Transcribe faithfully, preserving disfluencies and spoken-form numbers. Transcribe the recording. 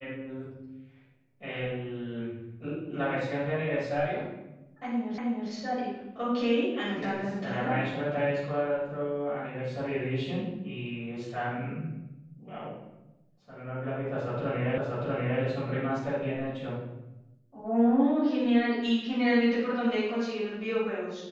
el, el- la versión de aniversario, Aniversario. Ok, que anotada, se anotada. llama Suicide Squad Anniversary Edition y están, wow, son unos gráficos a otro nivel, es un remaster bien hecho. Oh, genial. ¿Y generalmente por dónde consigues los videojuegos?